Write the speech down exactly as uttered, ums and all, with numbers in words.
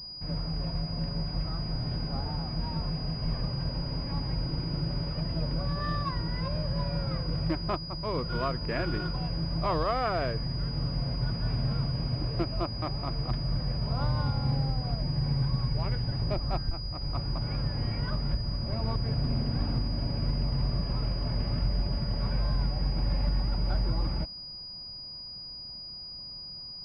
Oh, it's a lot of candy. All right. Want it? Well, look at